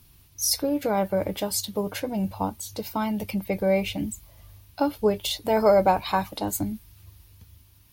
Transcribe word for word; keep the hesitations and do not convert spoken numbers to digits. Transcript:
Screwdriver adjustable trimming pots defined the configurations, of which there were about half a dozen.